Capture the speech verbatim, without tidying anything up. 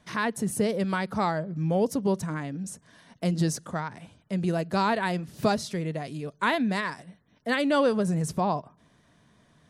had to sit in my car multiple times and just cry and be like, God, I am frustrated at you. I am mad. And I know it wasn't his fault.